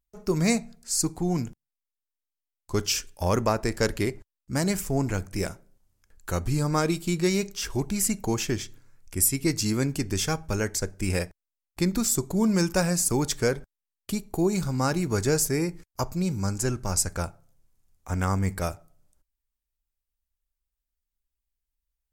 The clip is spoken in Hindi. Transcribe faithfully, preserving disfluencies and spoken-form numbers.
तुम्हें सुकून। कुछ और बातें करके मैंने फोन रख दिया। कभी हमारी की गई एक छोटी सी कोशिश किसी के जीवन की दिशा पलट सकती है, किंतु सुकून मिलता है सोचकर कि कोई हमारी वजह से अपनी मंजिल पा सका। अनामिका।